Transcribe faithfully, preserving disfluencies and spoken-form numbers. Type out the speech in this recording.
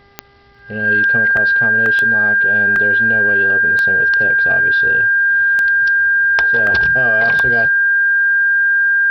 You know, you come across combination lock, and there's no way you'll open this thing with picks, obviously. So, oh, I also got